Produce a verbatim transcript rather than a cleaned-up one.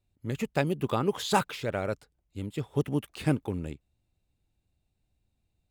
مےٚ چھ تمہ دکانُک سخ شرارت ییٚمۍ ژےٚ ہوٚتمت کھین کُننے۔